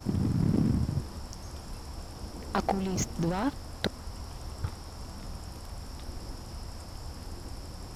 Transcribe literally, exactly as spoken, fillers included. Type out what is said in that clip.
окулист два